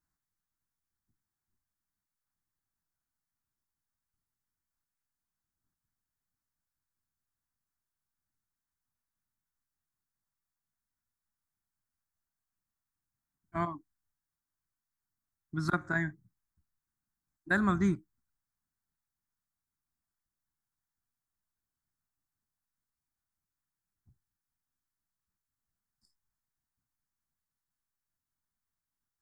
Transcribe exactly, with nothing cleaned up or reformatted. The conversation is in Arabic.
اه بالظبط ايوه. ده المالديف.